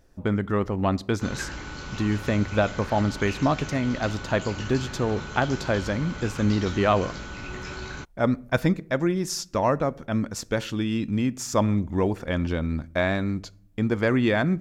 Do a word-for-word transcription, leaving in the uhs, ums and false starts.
in the growth of one's business. Do you think that performance-based marketing as a type of digital advertising is the need of the hour? Um, I think every startup um, especially needs some growth engine. And in the very end,